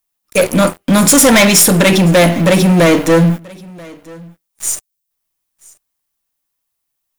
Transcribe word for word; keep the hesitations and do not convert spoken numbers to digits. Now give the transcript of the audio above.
che non, non so se hai mai visto Breaking Bad. Breaking Bad.